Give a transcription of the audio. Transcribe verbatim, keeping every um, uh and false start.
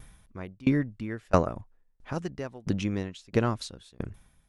My dear, dear fellow, how the devil did you manage to get off so soon?